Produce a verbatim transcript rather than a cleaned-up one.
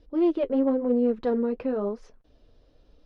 Will you get me one when you have done my curls?